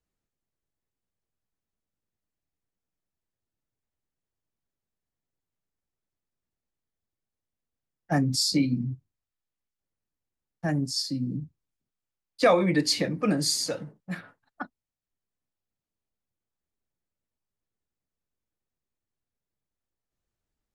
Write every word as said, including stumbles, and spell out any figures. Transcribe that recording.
叹气，叹气。教育的钱不能省。